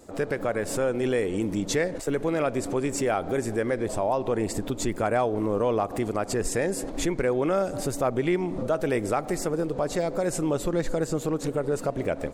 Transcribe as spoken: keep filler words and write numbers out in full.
Pe care să ni le indice, să le punem la dispoziția Gărzii de Mediu sau altor instituții care au un rol activ în acest sens și împreună să stabilim datele exacte și să vedem după aceea care sunt măsurile și care sunt soluțiile care trebuie aplicate.